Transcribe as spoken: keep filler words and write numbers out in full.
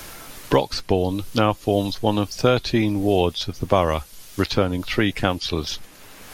Broxbourne now forms one of thirteen wards of the borough, returning three councillors.